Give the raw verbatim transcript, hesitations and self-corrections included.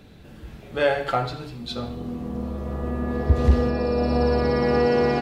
Hvad er grænseværdien så?